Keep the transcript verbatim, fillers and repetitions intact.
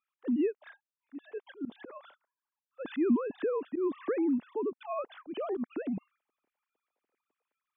And yet, he said to himself, I feel myself ill-framed for the part which I am playing.